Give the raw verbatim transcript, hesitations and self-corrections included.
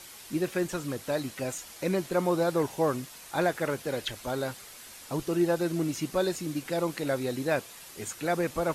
y defensas metálicas en el tramo de Adolhorn a la carretera Chapala. Autoridades municipales indicaron que la vialidad es clave para